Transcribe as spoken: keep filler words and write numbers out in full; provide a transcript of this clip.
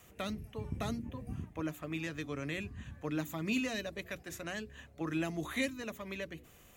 tanto, tanto por las familias de Coronel, por la familia de la pesca artesanal, por la mujer de la familia pesquera.